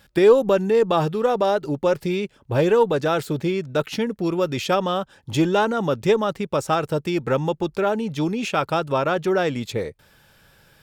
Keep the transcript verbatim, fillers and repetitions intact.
તેઓ બંને બહાદુરાબાદ ઉપરથી ભૈરવ બજાર સુધી દક્ષિણ પૂર્વ દિશામાં જિલ્લાના મધ્યમાંથી પસાર થતી બ્રહ્મપુત્રાની જૂની શાખા દ્વારા જોડાયેલી છે.